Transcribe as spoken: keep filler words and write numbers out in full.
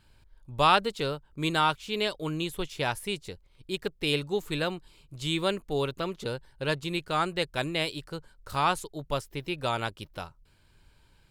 बाद इच मीनाक्षी ने उन्नी सौ छेआसी च इक तेलुगु फिल्म जीवन पोरतम च रजनीकांत दे कन्नै इक खास उपस्थिति गाना कीता।